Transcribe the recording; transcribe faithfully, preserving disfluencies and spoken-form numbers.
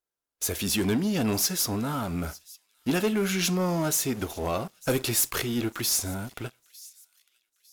Sa physionomie annonçait son âme. Il avait le jugement assez droit, avec l'esprit le plus simple.